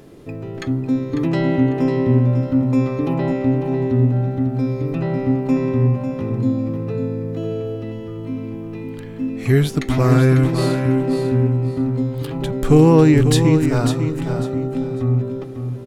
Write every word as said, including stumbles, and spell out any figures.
Here's the pliers to pull your teeth out.